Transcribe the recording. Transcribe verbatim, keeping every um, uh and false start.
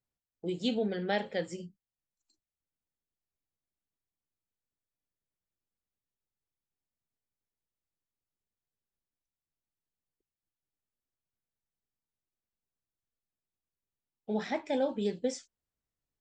ويجيبوا من الماركة دي. وحتى لو بيلبسوا